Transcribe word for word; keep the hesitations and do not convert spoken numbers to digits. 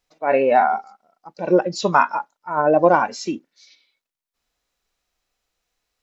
fare a, a parla- insomma, a, a lavorare, sì.